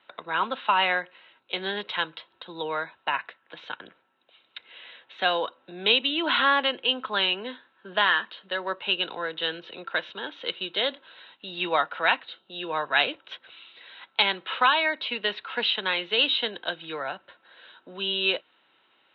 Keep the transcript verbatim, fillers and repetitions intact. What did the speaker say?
around the fire in an attempt to lure back the sun. So maybe you had an inkling that there were pagan origins in Christmas. If you did, you are correct. You are right. And prior to this Christianization of Europe, we